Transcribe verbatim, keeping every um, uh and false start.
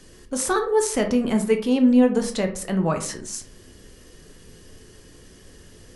The sun was setting as they came near the steps and voices.